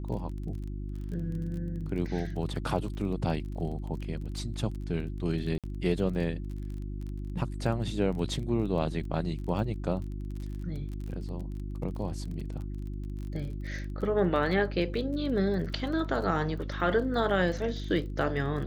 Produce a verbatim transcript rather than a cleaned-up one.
것 같고 음. 그리고 뭐 제 가족들도 다 있고 거기에 뭐 친척들 또 이제 예전에 학창 시절 뭐 친구들도 아직 많이 있고 하니까 네. 그래서 그럴 것 같습니다. 네. 그러면 만약에 삐님은 캐나다가 아니고 다른 나라에 살 수 있다면